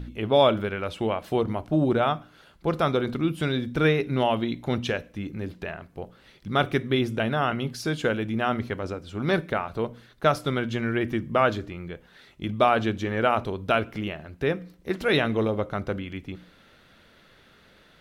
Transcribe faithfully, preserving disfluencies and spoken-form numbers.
evolvere la sua forma pura, portando all'introduzione di tre nuovi concetti nel tempo. Il Market-Based Dynamics, cioè le dinamiche basate sul mercato, Customer Generated Budgeting, il budget generato dal cliente, e il Triangle of Accountability.